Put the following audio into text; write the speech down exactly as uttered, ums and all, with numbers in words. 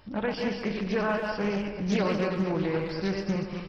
Российской Федерации дело вернули в Следственный